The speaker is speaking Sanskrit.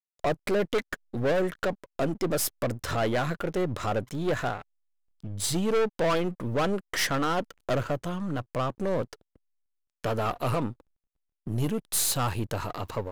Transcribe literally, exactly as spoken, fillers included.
अथ्लेटिक् वर्ल्ड् कप् अन्तिमस्पर्धायाः कृते भारतीयः जीरो पायिण्ट् वन् क्षणात् अर्हतां न प्राप्नोत् तदा अहं निरुत्साहितः अभवम्।